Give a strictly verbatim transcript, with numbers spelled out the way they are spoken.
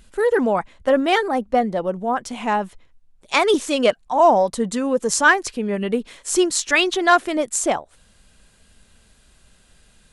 Furthermore, that a man like Benda would want to have anything at all to do with the science community seems strange enough in itself.